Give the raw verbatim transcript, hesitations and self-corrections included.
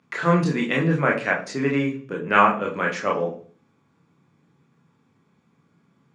come to the end of my captivity, but not of my trouble.